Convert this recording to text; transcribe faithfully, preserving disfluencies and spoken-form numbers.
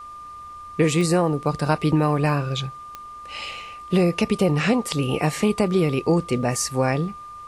Le jusant nous porte rapidement au large. Le capitaine Huntley a fait établir les hautes et basses voiles,